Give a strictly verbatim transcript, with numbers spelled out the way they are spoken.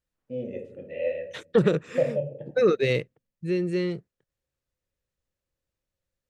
いいですね。なので、全然